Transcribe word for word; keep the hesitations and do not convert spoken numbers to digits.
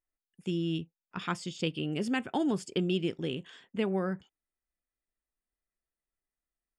the hostage taking. As a matter of fact, almost immediately, there were